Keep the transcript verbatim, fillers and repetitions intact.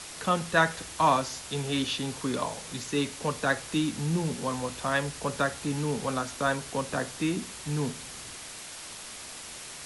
contact us in Haitian Creole. We say contactez-nous one more time, contactez-nous one last time, contactez-nous.